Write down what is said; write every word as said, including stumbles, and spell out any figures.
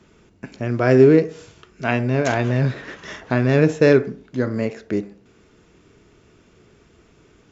And by the way, I never I never I never sell your max payne